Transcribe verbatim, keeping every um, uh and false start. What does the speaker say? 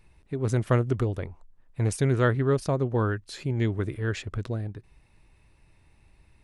It was in front of the building, and as soon as our hero saw the words, he knew where the airship had landed.